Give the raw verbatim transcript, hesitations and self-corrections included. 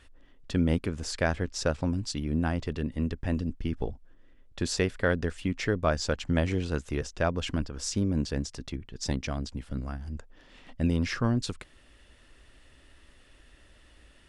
to make of the scattered settlements a united and independent people, to safeguard their future by such measures as the establishment of a Seamen's Institute at Saint John's, Newfoundland, and the insurance of